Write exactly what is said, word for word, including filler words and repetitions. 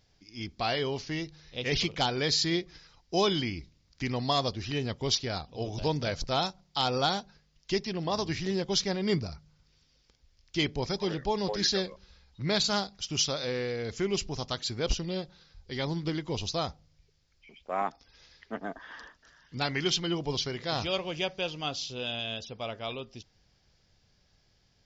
η ΠΑΕ Όφη έχει, έχει καλέσει όλη την ομάδα του χίλια εννιακόσια ογδόντα επτά αλλά και την ομάδα του χίλια εννιακόσια ενενήντα. Και υποθέτω Ωραία, λοιπόν ότι είσαι καλό. μέσα στους ε, φίλους που θα ταξιδέψουν για να δουν τον τελικό, σωστά? Σωστά. Να μιλήσουμε λίγο ποδοσφαιρικά. Γιώργο, για πες μας, ε, σε παρακαλώ, τις